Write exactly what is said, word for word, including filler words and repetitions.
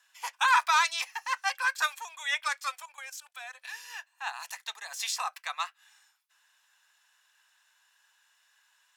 A páni, klakson funguje, klakson funguje, super. A tak to bude asi šlapkama.